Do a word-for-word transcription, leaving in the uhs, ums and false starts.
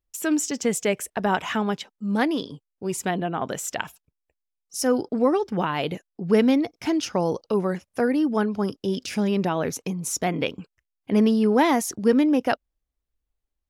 some statistics about how much money we spend on all this stuff. So worldwide, women control over thirty-one point eight trillion dollars in spending. And in the U S, women make up